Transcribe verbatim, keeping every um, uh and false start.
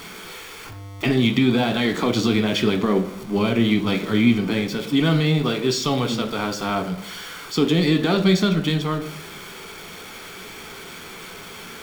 And then you do that, now your coach is looking at you like, bro, what are you, like, are you even paying attention? You know what I mean? Like, there's so much stuff that has to happen. So James, it does make sense for James Harden?